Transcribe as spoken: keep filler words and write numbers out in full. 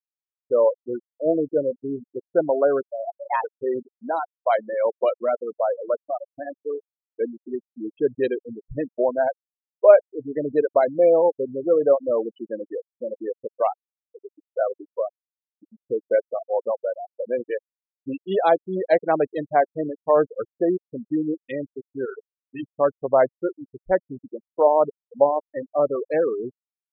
So there's only going to be the similarity to paid not by mail, but rather by electronic transfer. Then you, can, you should get it in the hint format. But if you're going to get it by mail, then you really don't know what you're going to get. It's going to be a surprise. That would be fun. You can take bets on, well, don't bet on. But anyway, the E I P Economic Impact Payment Cards are safe, convenient, and secure. These cards provide certain protections against fraud, loss, and other errors.